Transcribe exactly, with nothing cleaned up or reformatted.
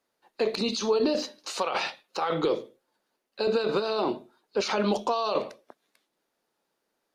Akken i tt-twala tefreḥ, tɛeggeḍ: A baba, acḥal meqqer!